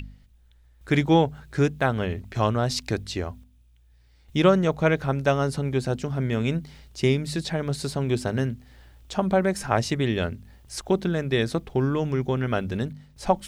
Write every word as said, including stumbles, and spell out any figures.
그리고 그 땅을 변화시켰지요. 이런 역할을 감당한 선교사 중 한 명인 제임스 찰머스 선교사는 천팔백사십일 년 스코틀랜드에서 돌로 물건을 만드는 석수